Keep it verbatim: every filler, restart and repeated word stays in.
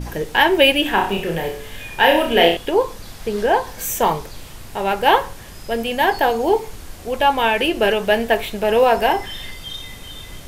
I am very happy tonight. I would like to sing a song. ಅವಾಗ ಒಂದಿನ ತಾವು ಊಟ ಮಾಡಿ ಬರೋ ಬಂದ ತಕ್ಷಣ ಬರುವಾಗ